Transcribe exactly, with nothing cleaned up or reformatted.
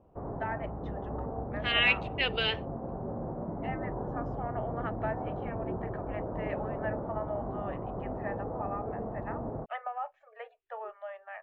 lanetli çocuk mesela. Ha, kitabı. Evet, sonra onu hatta J K Rowling de kabul etti. Oyunların falan olduğu İngiltere'de falan mesela. Emma Watson bile gitti oyun oyunlarına.